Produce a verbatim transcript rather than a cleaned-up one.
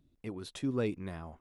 It was too late now.